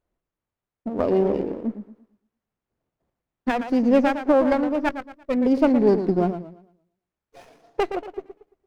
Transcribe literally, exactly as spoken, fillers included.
वही वही हर चीज के साथ प्रॉब्लम के साथ कंडीशन भी होती है।